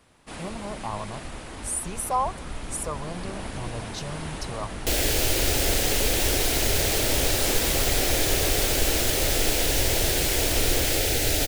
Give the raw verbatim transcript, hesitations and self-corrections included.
In her element, sea salt, surrender, and a journey to a